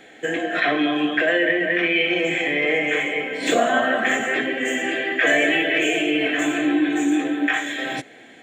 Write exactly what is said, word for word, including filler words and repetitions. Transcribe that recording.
हम करते हैं स्वागत करते